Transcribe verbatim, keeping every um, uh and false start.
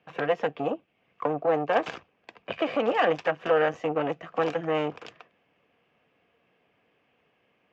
Las flores aquí, con cuentas. Es que genial esta flor así, con estas cuentas de...